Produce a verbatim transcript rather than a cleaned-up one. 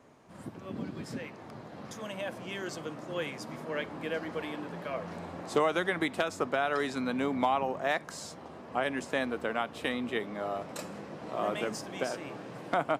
Well, what did we say? Two and a half years of employees before I can get everybody into the car. So are there going to be Tesla batteries in the new Model X? I understand that they're not changing. Uh, uh, Remains to be seen.